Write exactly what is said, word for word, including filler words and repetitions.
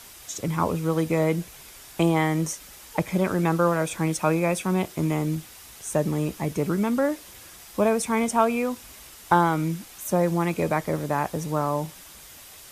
and how it was really good. And I couldn't remember what I was trying to tell you guys from it. And then suddenly I did remember what I was trying to tell you. Um, so I want to go back over that as well.